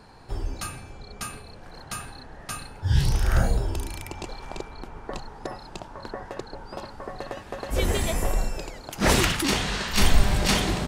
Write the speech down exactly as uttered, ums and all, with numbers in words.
준비됐어.